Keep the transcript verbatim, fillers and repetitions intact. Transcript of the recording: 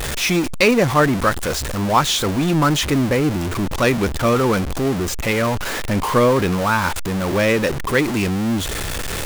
She ate a hearty breakfast and watched a wee munchkin baby who played with Toto and pulled his tail and crowed and laughed in a way that greatly amused her.